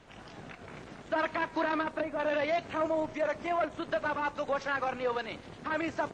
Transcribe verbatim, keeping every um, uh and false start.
तर्का कुरा मात्रै गरेर एक ठाउँमा उभिएर केवल शुद्धतावादको घोषणा गर्ने हो भने हामी सब